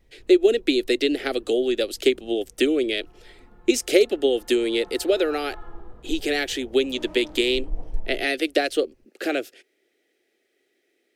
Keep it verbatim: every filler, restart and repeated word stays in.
They wouldn't be if they didn't have a goalie that was capable of doing it. He's capable of doing it. It's whether or not he can actually win you the big game. And I think that's what kind of